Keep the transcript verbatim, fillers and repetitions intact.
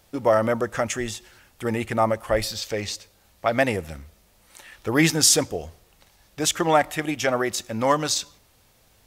by our member countries during the economic crisis faced by many of them. The reason is simple. This criminal activity generates enormous